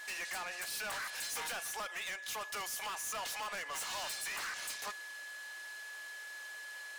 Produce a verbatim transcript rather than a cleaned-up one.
You got on your shelf, so just let me introduce myself. My name is Humpty.